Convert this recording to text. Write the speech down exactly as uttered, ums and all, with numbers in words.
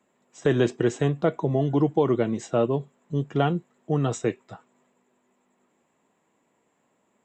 Se les presenta como un grupo organizado, un clan, una secta.